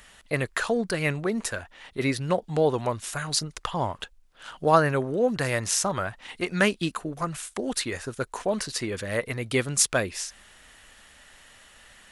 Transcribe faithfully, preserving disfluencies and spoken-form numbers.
In a cold day in winter, it is not more than one thousandth part, while in a warm day in summer, it may equal one fortieth of the quantity of air in a given space.